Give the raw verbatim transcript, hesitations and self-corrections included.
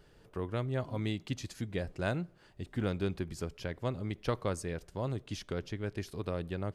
programja, ami kicsit független, egy külön döntőbizottság van, ami csak azért van, hogy kis költségvetést odaadjanak